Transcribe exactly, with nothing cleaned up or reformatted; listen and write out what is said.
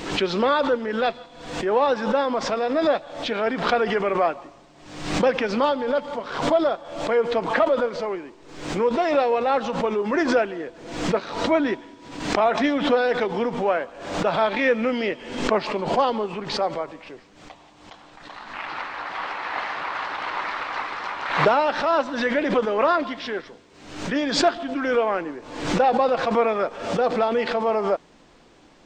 چې زما د ملت یوازې دا مسله نه ده چې غریب خلک یې برباد دي، بلکې زما ملت په خپله په یو طبقه بدل شوی دی. نو دی را ولاړ شو په لومړي ځل یې د خپلې پارټي ورته وایه که ګروپ وایه د هغې نوم یې پښتونخوا مزدور کسان پارټي کښېښود. دا خاص د جګړې په دوران کې کښېښود. ډېرې سختې دوړې روانې وې. دا بده خبره ده، دا فلانۍ خبره ده.